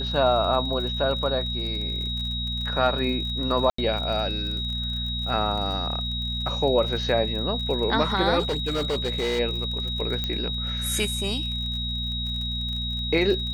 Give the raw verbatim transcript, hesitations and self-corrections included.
a, a molestar para que Harry no vaya al a, a Hogwarts ese año, ¿no? Por lo más que nada por tema de protegerlo, cosas por el estilo. Sí, sí. Él